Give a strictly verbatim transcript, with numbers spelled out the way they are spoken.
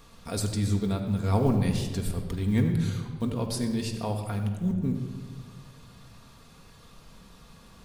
also die sogenannten Rauhnächte verbringen und ob sie nicht auch einen guten